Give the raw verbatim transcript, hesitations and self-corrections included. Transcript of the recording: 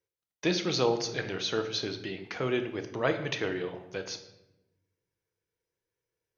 This results in their surfaces being coated with bright material that's